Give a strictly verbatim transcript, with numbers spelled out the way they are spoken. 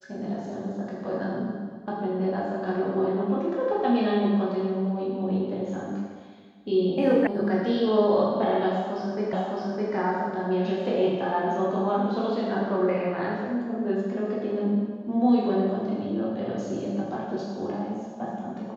generaciones a que puedan aprender a sacar lo bueno, porque creo que también hay mu contenido muy, muy interesante y educativo para las cosas de casa, también recetas o cómo ar solucionar problemas. Entonces, creo que tiene muy buen contenido, pero sí, esta parte oscura es bastante